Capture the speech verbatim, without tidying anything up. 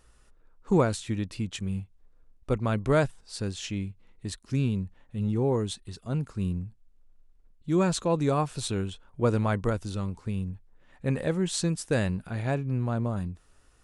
Who asked you to teach me? But my breath, says she, is clean, and yours is unclean. You ask all the officers whether my breath is unclean, and ever since then I had it in my mind.